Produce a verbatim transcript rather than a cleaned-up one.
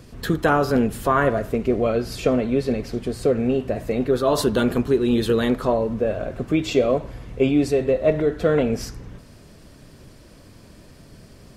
two thousand five, I think it was, shown at Usenix, which was sort of neat, I think. It was also done completely in userland, called uh, Capriccio. It used uh, Edgar Turning's